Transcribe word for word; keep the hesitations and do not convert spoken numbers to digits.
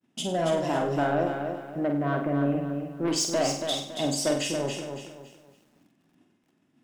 know how love, monogamy, respect, and sexual